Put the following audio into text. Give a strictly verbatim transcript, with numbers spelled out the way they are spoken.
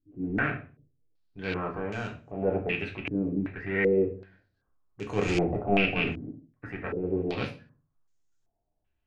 nada. Yo no sabía nada. Cuando de repente escuché una especie de, de corriente como cuando así pasan las burbujas.